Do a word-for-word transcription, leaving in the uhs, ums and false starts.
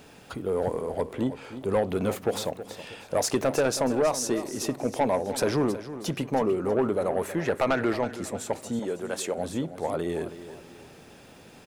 le repli de l'ordre de neuf pour cent. Alors ce qui est intéressant de voir, c'est essayer de comprendre. Alors, donc ça joue le, typiquement le, le rôle de valeur refuge. Il y a pas mal de gens qui sont sortis de l'assurance vie pour aller